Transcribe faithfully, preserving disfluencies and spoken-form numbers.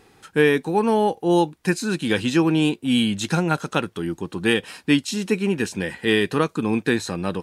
えー、ここの手続きが非常に時間がかかるということで、で一時的にですね、えー、トラックの運転手さんなど